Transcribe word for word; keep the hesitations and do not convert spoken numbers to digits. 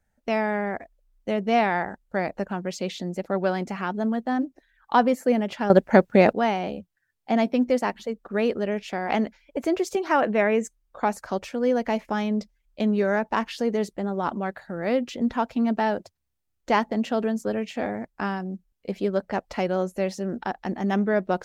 they're they're there for the conversations if we're willing to have them with them, obviously in a child appropriate way. And I think there's actually great literature. And it's interesting how it varies cross-culturally. Like I find in Europe, actually, there's been a lot more courage in talking about death in children's literature. Um, if you look up titles, there's a, a, a number of books